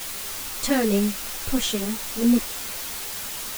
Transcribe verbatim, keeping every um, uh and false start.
turning, pushing, manipulating.